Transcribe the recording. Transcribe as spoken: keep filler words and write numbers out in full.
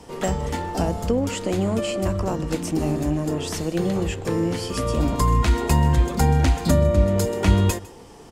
Это то, что не очень накладывается, наверное, на нашу современную школьную систему.